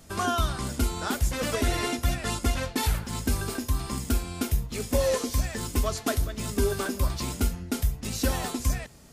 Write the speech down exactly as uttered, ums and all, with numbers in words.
That's the way. You pose, you must fight when you know man watching.